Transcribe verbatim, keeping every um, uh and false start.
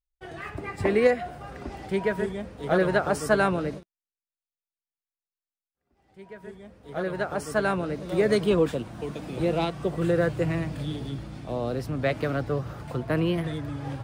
चलिए ठीक है फिर, अलविदा, अस्सलाम वालेकुम। ठीक है फिर, अलविदा, अस्सलाम वालेकुम। ये देखिए होटल, ये रात को खुले रहते हैं और इसमें बैक कैमरा तो खुलता नहीं है।